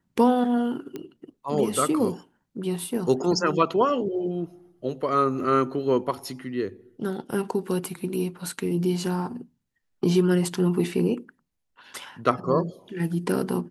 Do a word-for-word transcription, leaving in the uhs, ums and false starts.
Bon, Oh, bien sûr, d'accord. bien sûr, Au oui. conservatoire ou on pa un un cours, heu, particulier? Non, un cours particulier parce que déjà, j'ai mon instrument préféré, heu, D'accord. la guitare, donc